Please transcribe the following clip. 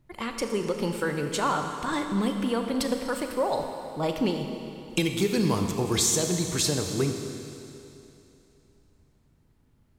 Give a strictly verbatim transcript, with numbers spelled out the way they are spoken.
Actively looking for a new job, but might be open to the perfect role, like me. In a given month, over seventy percent of LinkedIn